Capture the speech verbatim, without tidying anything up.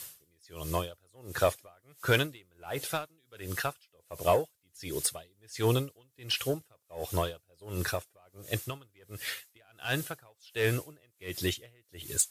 Emissionen neuer Personenkraftwagen können dem Leitfaden über den Kraftstoffverbrauch, die C O zwei Emissionen und den Stromverbrauch neuer Personenkraftwagen entnommen werden, der an allen Verkaufsstellen unentgeltlich erhältlich ist.